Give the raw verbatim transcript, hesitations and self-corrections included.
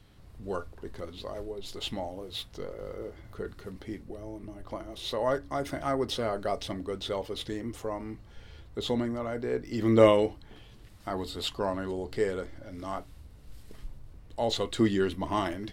work because I was the smallest, uh, could compete well in my class. So I, I think I would say I got some good self-esteem from the swimming that I did, even though I was a scrawny little kid and not also two years behind.